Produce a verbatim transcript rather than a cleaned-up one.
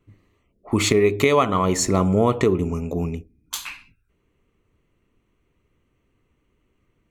husherekewa na Waislamu wote ulimwenguni.